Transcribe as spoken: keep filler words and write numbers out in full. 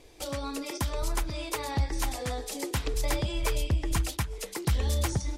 On these lonely nights I love you, baby. Just